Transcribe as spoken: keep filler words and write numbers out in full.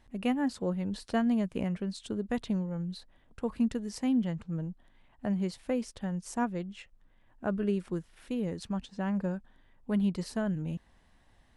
Again I saw him standing at the entrance to the betting rooms, talking to the same gentleman, and his face turned savage, I believe with fear as much as anger, when he discerned me.